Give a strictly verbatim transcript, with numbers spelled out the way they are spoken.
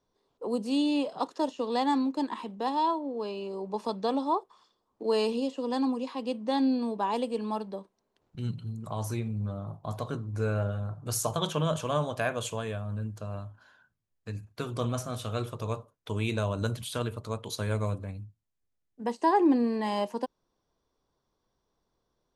ودي أكتر شغلانة ممكن أحبها و وبافضّلها، وهي شغلانة مريحة جدًا وباعالج المرضى. إمم، إمم، عظيم. أعتقد بس أعتقد شغلانة شغلانة متعبة شوية، يعني أنت تفضل مثلًا شغال فترات طويلة والّا أنتِ بتشتغلي فترات قصيرة والّا إيه؟ باشتغل من فترات